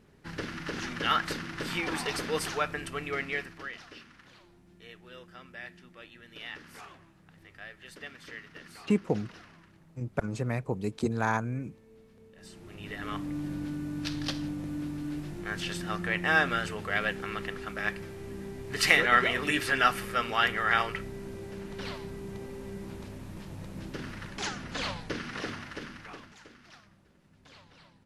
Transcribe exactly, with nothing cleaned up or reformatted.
Do not use explosive weapons when you are near the bridge. It will come back to bite you in the ass. I think I have just demonstrated this. ที่ผมปังใช่ไหมผมจะกินร้าน Yes, we need ammo. That's just a health crate. I might as well grab it. I'm not gonna come back. The Tan Army leaves enough of them lying around.